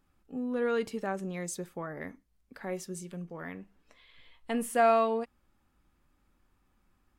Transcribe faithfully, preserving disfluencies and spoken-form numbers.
literally two thousand years before Christ was even born. And so